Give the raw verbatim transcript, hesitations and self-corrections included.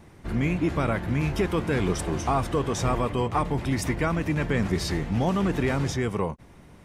Η παρακμή και το τέλος τους. Αυτό το Σάββατο αποκλειστικά με την επένδυση. Μόνο με τρία κόμμα πέντε ευρώ.